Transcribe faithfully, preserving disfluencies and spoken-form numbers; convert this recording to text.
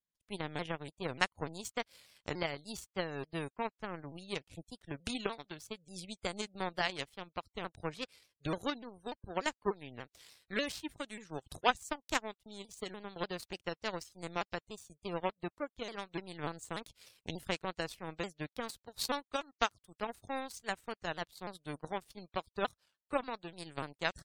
Puis la majorité macroniste, la liste de Quentin Louis critique le bilan de ces dix-huit années de mandat et affirme porter un projet de renouveau pour la commune. Le chiffre du jour, trois cent quarante mille, c'est le nombre de spectateurs au cinéma Pathé Cité Europe de Coquelles en deux mille vingt-cinq. Une fréquentation en baisse de quinze pour cent comme partout en France. La faute à l'absence de grands films porteurs comme en deux mille vingt-quatre.